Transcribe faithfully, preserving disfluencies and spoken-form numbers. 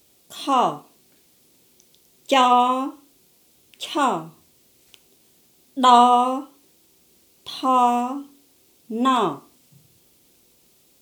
ख च छ ड ठ न